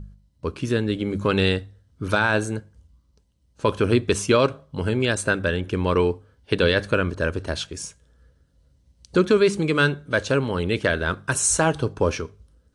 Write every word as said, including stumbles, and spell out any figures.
با کی زندگی میکنه، وزن، فاکتورهای بسیار مهمی هستن برای اینکه ما رو هدایت کنن به طرف تشخیص. دکتر ویس میگه من بچه رو معاینه کردم از سر تا پاشو.